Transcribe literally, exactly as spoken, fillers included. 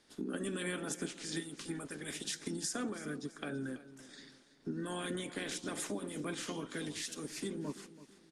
Они, наверное, с точки зрения кинематографической не самые радикальные, но они, конечно, на фоне большого количества фильмов